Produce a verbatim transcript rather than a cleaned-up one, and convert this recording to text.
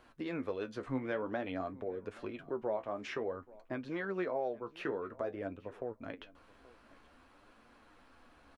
The invalids, of whom there were many on board the fleet, were brought on shore, and nearly all were cured by the end of a fortnight.